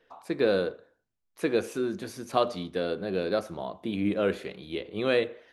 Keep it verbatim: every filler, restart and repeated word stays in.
这个这个是就是超级的那个叫什么地狱二选一耶，因为